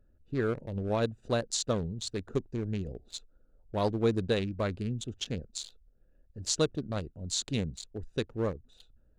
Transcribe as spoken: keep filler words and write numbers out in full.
Here, on the wide flat stones, they cooked their meals, whiled away the day by games of chance, and slept at night on skins or thick rugs.